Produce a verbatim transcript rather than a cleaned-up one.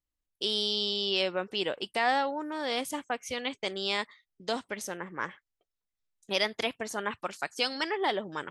y el vampiro. Y cada uno de esas facciones tenía dos personas más. Eran tres personas por facción, menos la de los humanos.